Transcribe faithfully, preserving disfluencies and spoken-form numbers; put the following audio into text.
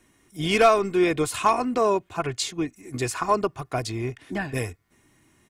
이 라운드에도 사 언더파를 치고 이제 사 언더파까지 네. 네.